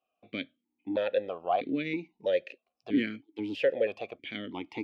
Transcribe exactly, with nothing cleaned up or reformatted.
but not in the right way. Like, there's, yeah. there's a certain way to take a power, like take